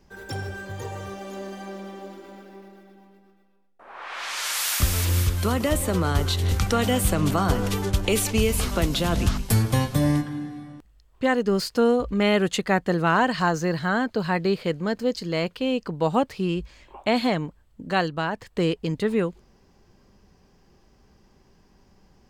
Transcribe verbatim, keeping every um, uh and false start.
ਤੁਹਾਡਾ ਸਮਾਜ, ਤੁਹਾਡਾ ਸੰਵਾਦ, ਐਸ ਬੀ ਐਸ ਪੰਜਾਬੀ। ਪਿਆਰੇ ਦੋਸਤੋ, ਮੈਂ ਰੁਚਿਕਾ ਤਲਵਾਰ ਹਾਜ਼ਰ ਹਾਂ ਤੁਹਾਡੀ ਖਿਦਮਤ ਵਿੱਚ ਲੈ ਕੇ ਇੱਕ ਬਹੁਤ ਹੀ ਅਹਿਮ ਗੱਲਬਾਤ ਤੇ ਇੰਟਰਵਿਊ।